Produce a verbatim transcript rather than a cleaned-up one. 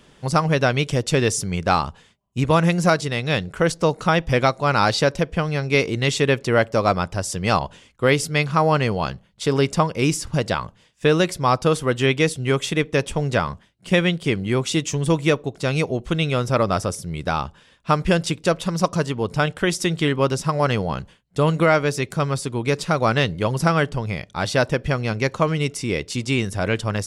정상회담이 개최됐습니다. 이번 행사 진행은 크리스털 카이 백악관 아시아 태평양계 이니셔티브 디렉터가 맡았으며 그레이스 맹 하원 의원, 칠리텅 에이스 회장, 필릭스 마토스 로드리게스 뉴욕 시립대 총장, 케빈 킴 뉴욕시 중소기업국장이 오프닝 연사로 나섰습니다. 한편 직접 참석하지 못한 크리스틴 길버드 상원의원, 돈 그라베스 이커머스국의 차관은 영상을 통해 아시아 태평양계 커뮤니티에 지지 인사를 전했습니다.